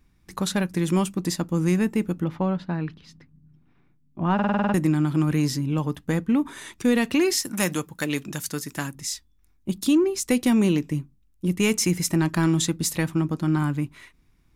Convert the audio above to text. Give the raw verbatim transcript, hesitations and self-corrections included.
χαρακτηρισμός που της αποδίδεται η πεπλοφόρος άλκιστη. Ο Άρας δεν την αναγνωρίζει λόγω του πέπλου και ο Ηρακλής δεν του αποκαλύπτει την ταυτότητά της. Εκείνη στέκει αμίλητη, γιατί έτσι ήθιστε να κάνουν όσοι επιστρέφουν από τον Άδη.